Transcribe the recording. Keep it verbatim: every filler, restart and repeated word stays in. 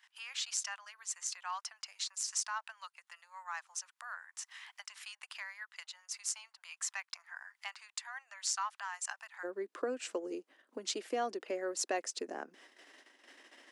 Here she steadily resisted all temptations to stop and look at the new arrivals of birds, and to feed the carrier pigeons who seemed to be expecting her, and who turned their soft eyes up at her reproachfully when she failed to pay her respects to them.